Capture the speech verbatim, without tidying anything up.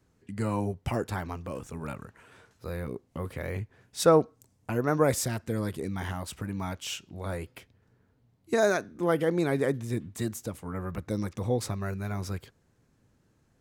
go part-time on both or whatever. I was like, okay. So I remember I sat there like in my house pretty much like, yeah, that, like, I mean, I, I did, did stuff or whatever, but then like the whole summer, and then I was like,